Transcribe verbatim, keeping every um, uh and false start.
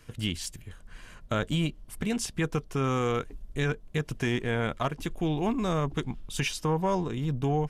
действиях. И, в принципе, этот, этот артикул, он существовал и до